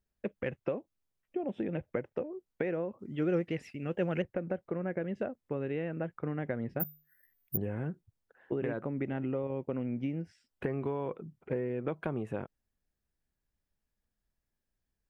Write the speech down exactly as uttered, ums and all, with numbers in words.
experto. Yo no soy un experto, pero yo creo que si no te molesta andar con una camisa, podrías andar con una camisa. Ya. Podrías Mira, combinarlo con un jeans. tengo eh, dos camisas.